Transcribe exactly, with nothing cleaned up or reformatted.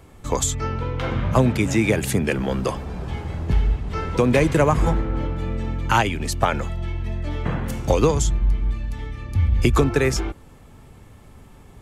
aunque llegue al fin del mundo. Donde hay trabajo, hay un hispano. O dos. Y con tres,